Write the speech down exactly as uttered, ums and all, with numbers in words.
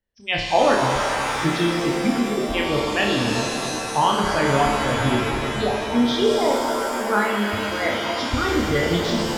We have smaller dogs, which is if you can do a camera of Benny on the sidewalk right here. Yeah, and she's a Ryan Rare. She kind of did. I mean, she's